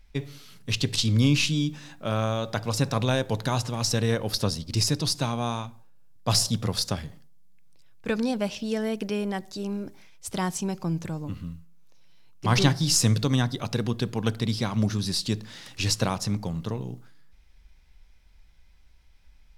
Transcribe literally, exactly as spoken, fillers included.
ještě přímější, tak vlastně tahle podcastová série o vztazích. Kdy se to stává pastí pro vztahy? Pro mě ve chvíli, kdy nad tím ztrácíme kontrolu. Mm-hmm. Kdy... Máš nějaký symptomy, nějaký atributy, podle kterých já můžu zjistit, že ztrácím kontrolu?